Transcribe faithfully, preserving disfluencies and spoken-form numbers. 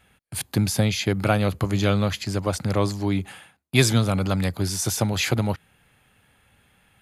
w tym sensie brania odpowiedzialności za własny rozwój jest związane dla mnie jakoś ze samoświadomością.